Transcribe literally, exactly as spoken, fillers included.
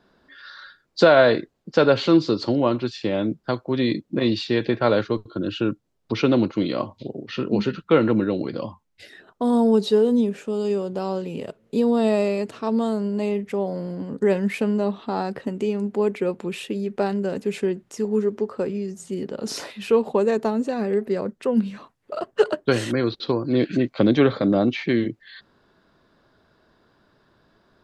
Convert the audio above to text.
在在他生死存亡之前，他估计那一些对他来说可能是不是那么重要。我是我是个人这么认为的啊。嗯，我觉得你说的有道理，因为他们那种人生的话，肯定波折不是一般的，就是几乎是不可预计的，所以说活在当下还是比较重要。对，没有错，你你可能就是很难去